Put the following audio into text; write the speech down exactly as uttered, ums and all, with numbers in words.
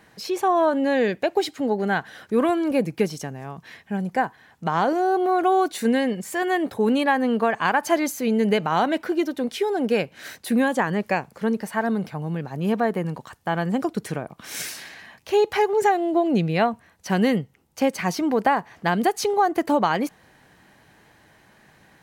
시선을 뺏고 싶은 거구나 이런 게 느껴지잖아요. 그러니까 마음으로 주는 쓰는 돈이라는 걸 알아차릴 수 있는 내 마음의 크기도 좀 키우는 게 중요하지 않을까. 그러니까 사람은 경험을 많이 해봐야 되는 것 같다라는 생각도 들어요. 케이 팔공삼공 님이요. 저는 제 자신보다 남자친구한테 더 많이